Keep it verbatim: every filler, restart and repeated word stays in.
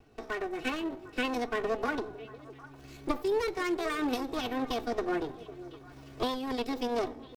Part of the hand, hand is a part of the body. The finger can't tell I am healthy, I don't care for the body. Hey, you little finger,